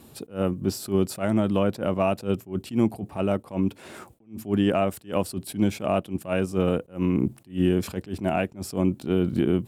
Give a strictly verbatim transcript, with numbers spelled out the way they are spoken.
äh, bis zu zweihundert Leute erwartet, wo Tino Kruppalla kommt und wo die AfD auf so zynische Art und Weise ähm, die schrecklichen Ereignisse und äh, die